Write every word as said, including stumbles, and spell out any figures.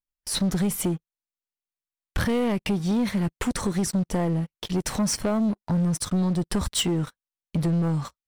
sont dressés, prêts à accueillir la poutre horizontale qui les transforme en instruments de torture et de mort.